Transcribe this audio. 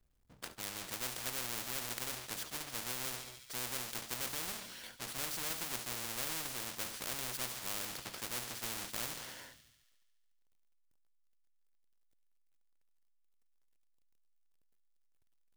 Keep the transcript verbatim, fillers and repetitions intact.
يعني كتبت حاجة زي دي قبل كده في التشخيص فتقدر تقدر تكتبها تاني، وفي نفس الوقت بتميز انت في انهي صفحة انت كنت كتبت فين، فاهم؟